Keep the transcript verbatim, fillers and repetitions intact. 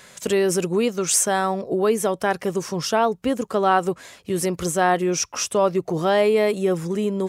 Os três arguidos são o ex-autarca do Funchal, Pedro Calado, e os empresários Custódio Correia e Avelino